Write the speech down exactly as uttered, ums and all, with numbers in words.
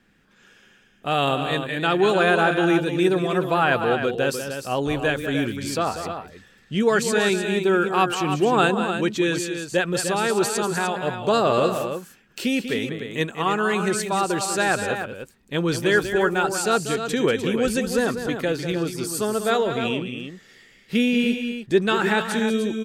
Um, and, and I will add, I believe that neither one are viable, but that's I'll leave that for you to decide. You are saying either option one, which is that Messiah was somehow above keeping and honoring his Father's Sabbath and was therefore not subject to it. He was exempt because he was the son of Elohim. He did not have to